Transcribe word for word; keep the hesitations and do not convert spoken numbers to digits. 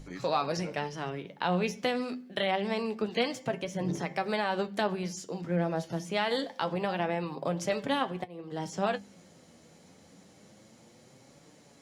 Uau, doncs encara savi. Avui estem realment contents perquè sense cap mena de dubte avui és un programa especial. Avui no gravem on sempre, avui tenim la sort